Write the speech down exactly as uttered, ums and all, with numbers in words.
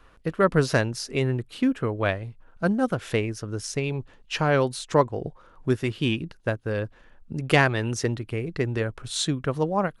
It represents, in an acuter way, another phase of the same child struggle with the heat that the gammons indicate in their pursuit of the water